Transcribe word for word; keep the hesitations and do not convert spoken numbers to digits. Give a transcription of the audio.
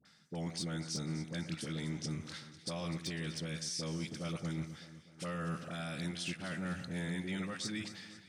bone cement and dental fillings, and it's all materials based. So we develop in our uh, industry partner in the university.